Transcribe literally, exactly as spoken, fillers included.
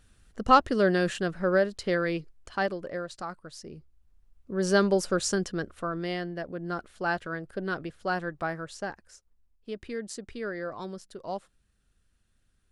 The popular notion of hereditary titled aristocracy resembles her sentiment for a man that would not flatter and could not be flattered by her sex. He appeared superior almost to all